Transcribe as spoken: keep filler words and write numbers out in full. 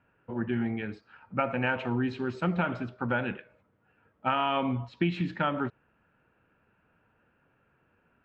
what we're doing is about the natural resource. Sometimes it's preventative. Um, species conversation.